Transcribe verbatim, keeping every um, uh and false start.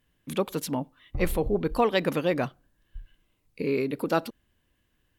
לבדוק את עצמו, איפה הוא בכל רגע ורגע. נקודת